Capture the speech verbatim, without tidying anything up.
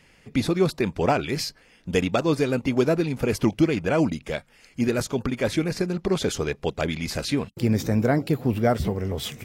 Episodios temporales derivados de la antigüedad de la infraestructura hidráulica y de las complicaciones en el proceso de potabilización. Quienes tendrán que juzgar sobre los